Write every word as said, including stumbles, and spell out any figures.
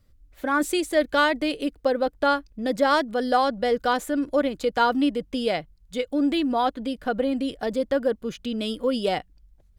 फ्रांसी सरकार दे इक प्रवक्ता नजात वल्लौद बेलकासेम होरें चेतावनी दित्ती ऐ जे उं'दी मौत दी खबरें दी अजें तगर पुश्टि नेईं होई ऐ।